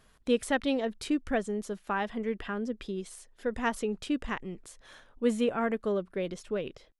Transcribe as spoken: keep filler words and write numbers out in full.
The accepting of two presents of five hundred pounds apiece for passing two patents was the article of greatest weight.